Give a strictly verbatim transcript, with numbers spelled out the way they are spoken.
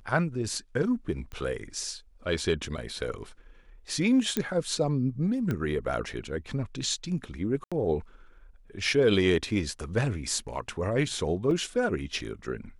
And this open place, I said to myself, seems to have some memory about it I cannot distinctly recall. Surely it is the very spot where I saw those fairy children.